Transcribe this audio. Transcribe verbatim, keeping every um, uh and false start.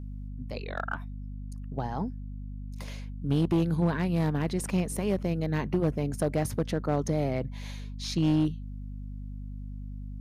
there. Well, me being who I am, I just can't say a thing and not do a thing. So guess what your girl did? She